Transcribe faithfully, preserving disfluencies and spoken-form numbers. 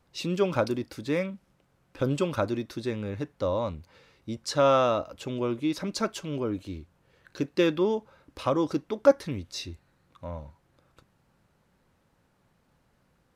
신종 가두리 투쟁, 변종 가두리 투쟁을 했던 이 차 총궐기, 삼 차 총궐기 그때도 바로 그 똑같은 위치 어.